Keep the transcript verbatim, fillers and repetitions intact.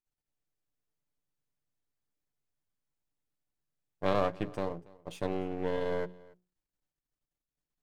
اه اكيد طبعا، عشان آه،